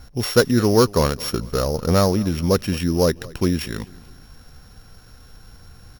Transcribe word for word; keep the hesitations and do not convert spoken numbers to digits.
We'll set you to work on it, said Belle, and I'll eat as much as you like to please you.